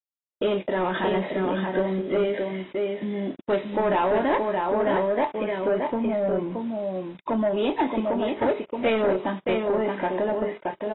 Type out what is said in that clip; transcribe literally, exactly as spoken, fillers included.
el trabajar así. Entonces, entonces pues por ahora, por ahora, ahora estoy como, como, como bien, así como, como bien, así como pero tampoco descarto la